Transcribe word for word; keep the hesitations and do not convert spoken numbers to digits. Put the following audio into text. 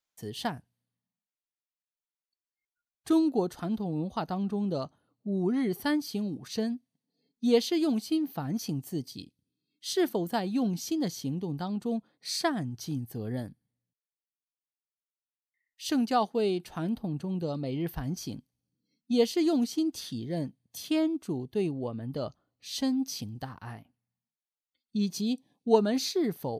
慈善。中国传统文化当中的五日三省吾身，也是用心反省自己是否在用心的行动当中善尽责任。圣教会传统中的每日反省，也是用心体认天主对我们的深情大爱，以及我们是否